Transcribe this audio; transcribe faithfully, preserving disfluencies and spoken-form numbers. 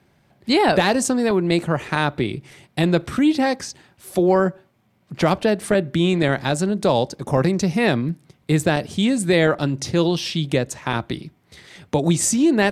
Yeah. That is something that would make her happy. And the pretext for Drop Dead Fred being there as an adult, according to him, is that he is there until she gets happy. But we see in that